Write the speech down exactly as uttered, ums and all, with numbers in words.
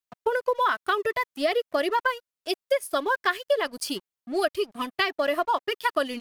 ଆପଣଙ୍କୁ ମୋ ଆକାଉଣ୍ଟଟା ତିଆରି କରିବା ପାଇଁ ଏତେ ସମୟ କାହିଁକି ଲାଗୁଛି? ମୁଁ ଏଠି ଘଣ୍ଟାଏ ପରେ ହବ ଅପେକ୍ଷା କଲିଣି!